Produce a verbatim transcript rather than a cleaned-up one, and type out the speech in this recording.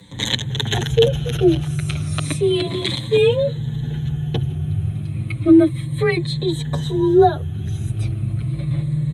see if you can see anything when the fridge is closed.